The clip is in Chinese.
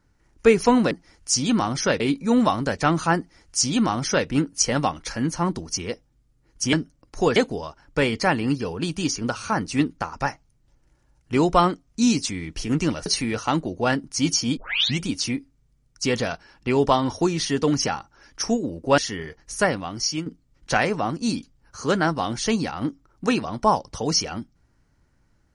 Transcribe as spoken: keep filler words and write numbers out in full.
被封为急忙率为雍王的张邯急忙率兵前往陈仓堵截，结破结果被占领有利地形的汉军打败。刘邦一举平定了取函谷关及其余地区。接着刘邦挥师东下，出五关，使塞王辛、翟王义、河南王申阳、魏王豹投降。